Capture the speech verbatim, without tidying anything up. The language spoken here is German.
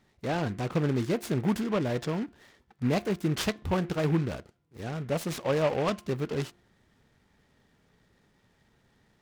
Ja, da kommen wir nämlich jetzt eine gute Überleitung. Merkt euch den Checkpoint dreihundert. Ja, das ist euer Ort, der wird euch